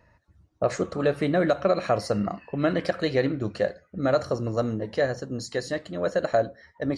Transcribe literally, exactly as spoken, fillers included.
Ɣef cwiṭ twulafin-a ilaq ara lḥeṛṣ am wa, uman nekk aql-i gar imddukal, mi ara txedmeḍ am nekk ahat ad neskasi akken iwata lḥal.